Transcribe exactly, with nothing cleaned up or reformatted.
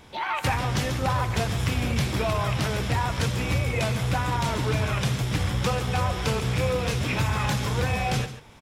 Sounded like a seagull, turned out to be a siren, but not the good kind. Red